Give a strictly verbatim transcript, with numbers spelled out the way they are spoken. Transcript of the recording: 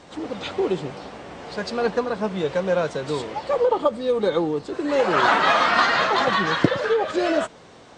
شنو كتضحكوا ولا شنو؟ هادشي مال الكاميرا خفيه، كاميرات هادو كاميرا خفيه ولا عوت، هادي مالو خفيه.